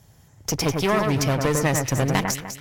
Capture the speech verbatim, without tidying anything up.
to take your retail business to the next